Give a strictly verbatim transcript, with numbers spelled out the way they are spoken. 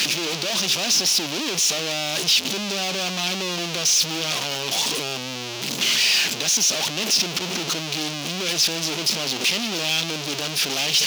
Doch, ich weiß, was du willst, aber ich bin da der Meinung, dass wir auch, ähm, dass es auch nett dem Publikum gegenüber ist, wenn sie uns mal so kennenlernen und wir dann vielleicht